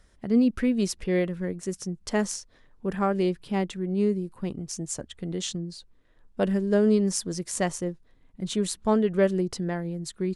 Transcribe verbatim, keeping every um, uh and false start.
At any previous period of her existence, Tess would hardly have cared to renew the acquaintance in such conditions, but her loneliness was excessive, and she responded readily to Marian's greeting.